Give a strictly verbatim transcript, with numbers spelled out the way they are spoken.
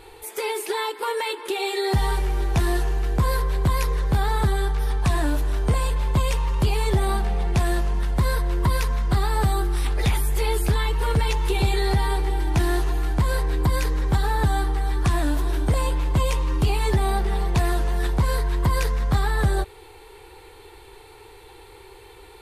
Dance like we're making love, uh, uh, uh, uh, uh, making love, uh, uh, uh, uh. Let's dance like we're making love, uh, uh, uh, uh, uh, making love, uh, uh, uh, uh.